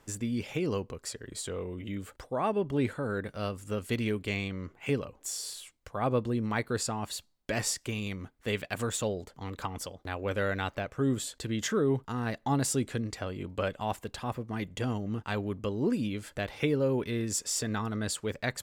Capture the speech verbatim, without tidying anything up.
is the Halo book series. So you've probably heard of the video game Halo. It's probably Microsoft's best game they've ever sold on console. Now, whether or not that proves to be true, I honestly couldn't tell you, but off the top of my dome, I would believe that Halo is synonymous with Xbox.